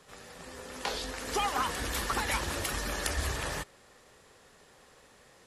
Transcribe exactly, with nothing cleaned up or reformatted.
抓住他，快点！